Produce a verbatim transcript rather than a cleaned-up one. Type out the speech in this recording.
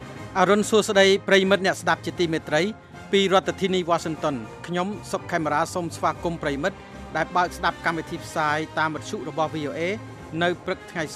อรุณสุสได้ปริมัดเนี่ยสดับจิตติเมตรัยปีรัตทินีวอชิงตันขย่มศพแคมราสมสวากรมปริมัดได้บางสดับการไปทิพย์ทรายตามบัตรชุระบอบวีโอเอในปรึกไง